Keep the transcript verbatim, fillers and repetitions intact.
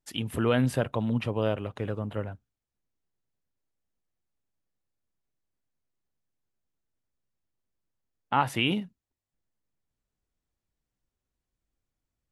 influencers con mucho poder los que lo controlan. Ah, ¿sí?